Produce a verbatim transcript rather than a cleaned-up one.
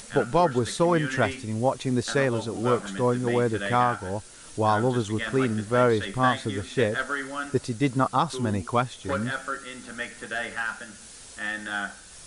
But Bob was so interested in watching the sailors at work stowing away the cargo while others were cleaning various parts of the ship that he did not ask many questions. Put effort in to make today happen, and uh,